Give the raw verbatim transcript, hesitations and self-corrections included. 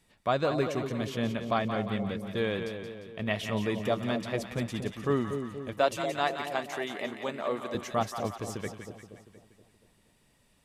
by the Electoral Commission by November third. A national-led government has plenty to prove if they're to unite the country and win over the trust of Pacific